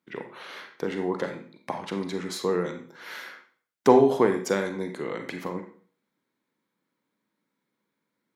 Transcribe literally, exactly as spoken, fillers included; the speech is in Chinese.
这种，但是我敢保证，就是所有人都会在那个，比方